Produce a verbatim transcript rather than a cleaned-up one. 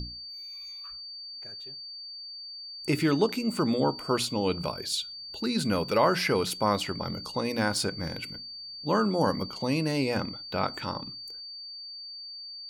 Gotcha. If you're looking for more personal advice, please note that our show is sponsored by McLean Asset Management. Learn more at mclean a m dot com.